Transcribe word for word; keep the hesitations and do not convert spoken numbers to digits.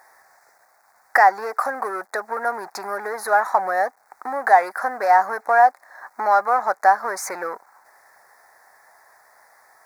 কালি এখন গুৰুত্বপূৰ্ণ মিটিঙলৈ যোৱাৰ সময়ত মোৰ গাড়ীখন বেয়া হৈ পৰাত মই বৰ হতাশ হৈছিলোঁ।